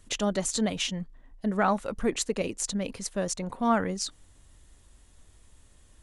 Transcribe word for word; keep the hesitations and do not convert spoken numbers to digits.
reached our destination, and Ralph approached the gates to make his first inquiries.